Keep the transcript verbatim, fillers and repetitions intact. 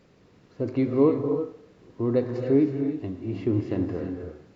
Circuit Road, Ruddock Street and Yishun Central.